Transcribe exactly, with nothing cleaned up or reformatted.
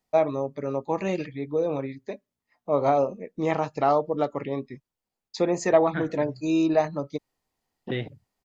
¿no? Pero no corres el riesgo de morirte ahogado eh, ni arrastrado por la corriente. Suelen ser aguas muy tranquilas, no tienen Sí.